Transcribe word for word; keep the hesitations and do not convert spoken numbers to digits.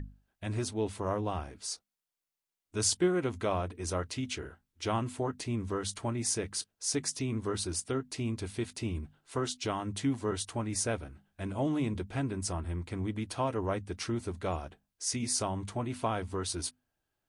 and His will for our lives. The Spirit of God is our teacher, John fourteen verse twenty-six, sixteen verses thirteen to fifteen, First John two verse twenty-seven, and only in dependence on Him can we be taught aright the truth of God, see Psalm twenty-five verses